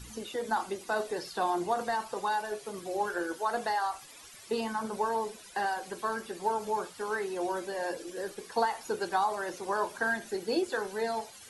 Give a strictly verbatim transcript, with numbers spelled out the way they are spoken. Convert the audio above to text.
He should not be focused on. What about the wide open border? What about being on the world, uh, the verge of World War Three, or the, the, the collapse of the dollar as the world currency? These are real